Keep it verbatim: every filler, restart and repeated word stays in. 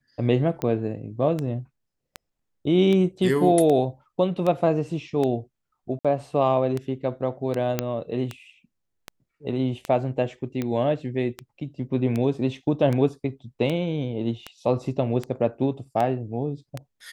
A mesma coisa, é igualzinho. E, Eu, tipo, quando tu vai fazer esse show, o pessoal, ele fica procurando, eles, eles fazem um teste contigo antes, vê que tipo de música, eles escutam as músicas que tu tem, eles solicitam música pra tu, tu faz música.